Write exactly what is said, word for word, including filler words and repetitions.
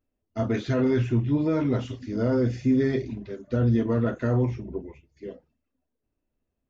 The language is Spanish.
A pesar de sus dudas, la sociedad decide intentar llevar a cabo su proposición.